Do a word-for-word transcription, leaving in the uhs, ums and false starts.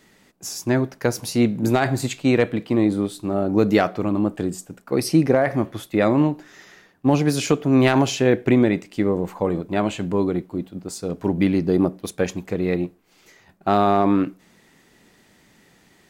С него така сме си, знаехме всички реплики на Изус, на Гладиатора, на Матрицата, така и си играехме постоянно, но може би защото нямаше примери такива в Холивуд, нямаше българи, които да са пробили, да имат успешни кариери. Ам...